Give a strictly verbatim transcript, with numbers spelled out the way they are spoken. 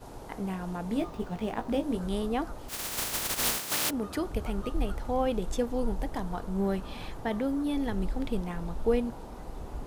Bạn nào mà biết thì có thể update mình nghe nhé. Một chút cái thành tích này thôi để chia vui cùng tất cả mọi người. Và đương nhiên là mình không thể nào mà quên